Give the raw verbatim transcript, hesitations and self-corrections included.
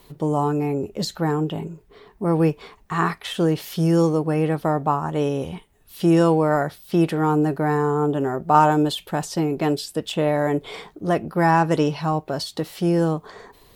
Belonging is grounding, where we actually feel the weight of our body, feel where our feet are on the ground and our bottom is pressing against the chair, and let gravity help us to feel